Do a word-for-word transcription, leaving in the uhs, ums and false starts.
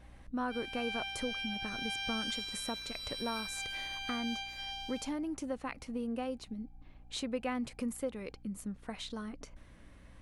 Margaret gave up talking about this branch of the subject at last, and, returning to the fact of the engagement, she began to consider it in some fresh light.